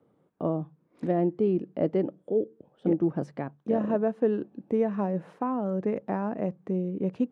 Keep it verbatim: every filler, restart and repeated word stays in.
at være en del af den ro, som ja. du har skabt? Jeg har i hvert fald, det jeg har erfaret, det er, at øh, jeg kan ikke